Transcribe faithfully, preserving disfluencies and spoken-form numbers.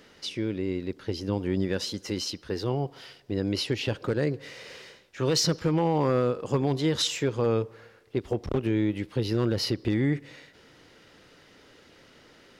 Messieurs les, les présidents de l'université ici présents, mesdames, messieurs, chers collègues, je voudrais simplement euh, rebondir sur euh, les propos du, du président de la C P U.